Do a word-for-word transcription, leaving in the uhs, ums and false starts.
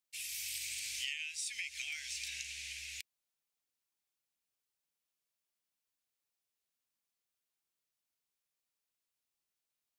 Yeah, there's too many cars, man.